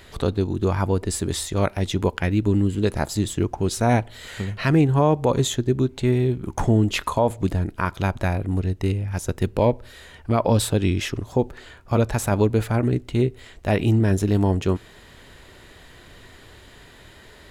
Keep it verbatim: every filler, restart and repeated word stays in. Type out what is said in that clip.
افتاده بود و حوادث بسیار عجیب و غریب و نزول تفسیر سوره کوثر، همه اینها باعث شده بود که کنجکاو بودن اغلب در مورد حضرت باب و آثار ایشون. خب حالا تصور بفرمایید که در این منزل امام جمعه